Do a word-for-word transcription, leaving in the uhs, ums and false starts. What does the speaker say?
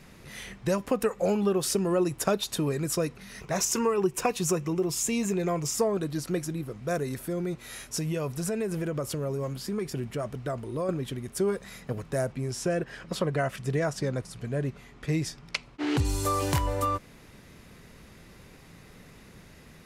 they'll put their own little Cimorelli touch to it, and it's like that Cimorelli touch is like the little seasoning on the song that just makes it even better. You feel me? So yo, if there's any other video about Cimorelli, I'm see, make sure to drop it down below and make sure to get to it. And with that being said, that's what I got for today. I'll see you next time. Benetti. Peace.